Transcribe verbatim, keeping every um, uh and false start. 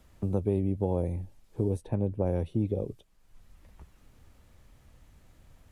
the baby boy, who was tended by a he-goat.